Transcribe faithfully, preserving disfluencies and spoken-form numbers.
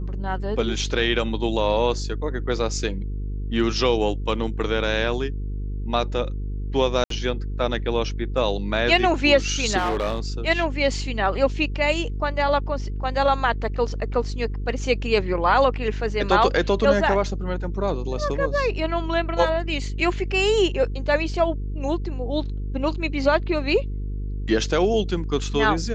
Nada para lhe extrair a medula óssea, qualquer coisa assim. E o Joel, para não perder a Ellie, mata toda a gente que está naquele hospital, médicos, eu não vi esse final. Seguranças. Eu não vi esse final. Eu fiquei quando ela, quando ela mata aquele, aquele senhor que parecia que ia violá-lo ou que ia fazer então, mal. Tu, então tu nem acabaste a primeira temporada de Last of Us? Eu não me lembro oh. nada disso. Eu fiquei aí. Eu, então isso é o penúltimo, penúltimo episódio que eu vi? E este é o último que eu te estou não. a dizer.